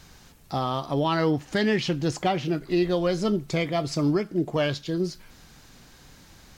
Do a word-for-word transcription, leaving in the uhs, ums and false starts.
Uh, I want to finish a discussion of egoism, take up some written questions.